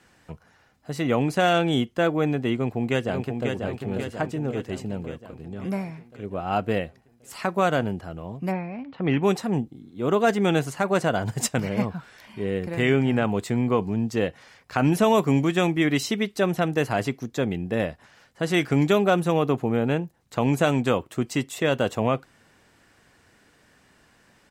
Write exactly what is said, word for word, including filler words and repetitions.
사실 영상이 있다고 했는데 이건 공개하지 않겠다고 공개하지 밝히면서 사진으로 공개하지 대신한 거였거든요. 네. 그리고 아베 사과라는 단어. 네. 참 일본 참 여러 가지 면에서 사과 잘 안 하잖아요. 예, 대응이나 뭐 증거, 문제. 감성어 긍부정 비율이 십이 점 삼 대 사십구 점인데 사실 긍정 감성어도 보면은 정상적, 조치 취하다, 정확